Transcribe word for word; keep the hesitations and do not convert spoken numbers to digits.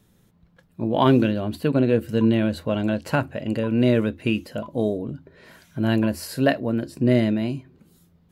Well, what I'm going to do, I'm still going to go for the nearest one. I'm going to tap it and go near repeater all, and then I'm going to select one that's near me,